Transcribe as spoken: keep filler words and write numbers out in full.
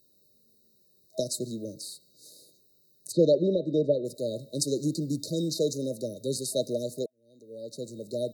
That's what he wants. So that we might be made right with God, and so that you can become children of God. There's this like life that we're all children of God.